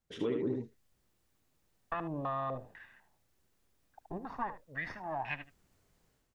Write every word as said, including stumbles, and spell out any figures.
lately? Um, uh, almost like recently I haven't